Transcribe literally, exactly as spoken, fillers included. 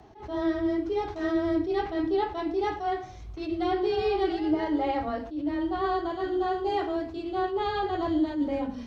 Petit lapin, petit lapin, petit lapin, petit lapin. Tilalé, la la l'air, tilala, la la la l'air, tilala, la la la l'air.